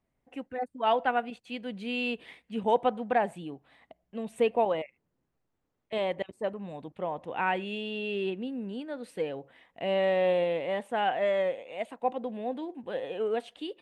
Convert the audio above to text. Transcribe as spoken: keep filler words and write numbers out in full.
Que o pessoal tava vestido de, de roupa do Brasil. Não sei qual é. É, deve ser a do mundo, pronto. Aí, menina do céu, é, essa, é, essa Copa do Mundo, é, eu acho que